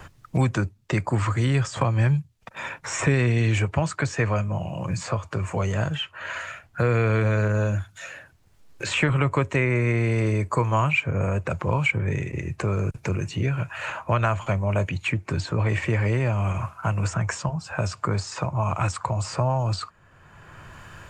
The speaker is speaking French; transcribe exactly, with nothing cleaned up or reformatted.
ou de découvrir soi-même. C'est, je pense que c'est vraiment une sorte de voyage. Euh, sur le côté commun, je, d'abord, je vais te, te le dire, on a vraiment l'habitude de se référer à, à nos cinq sens, à ce que, à ce qu'on sent,